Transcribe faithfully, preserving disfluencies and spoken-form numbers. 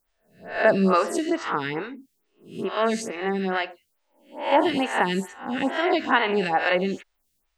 uh, most of the time, people are sitting there and they're like, yeah, that makes sense. I feel like I kind of knew that, but I didn't